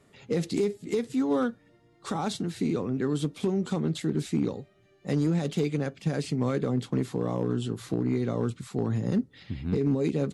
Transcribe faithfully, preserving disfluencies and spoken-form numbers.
If if if you were crossing the field and there was a plume coming through the field, and you had taken that potassium iodine twenty-four hours or forty-eight hours beforehand, mm-hmm. it might have